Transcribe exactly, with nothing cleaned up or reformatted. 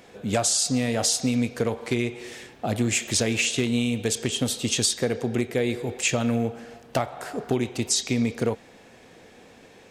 jasně, jasnými kroky, ať už k zajištění bezpečnosti České republiky a jejich občanů, tak politickými kroky.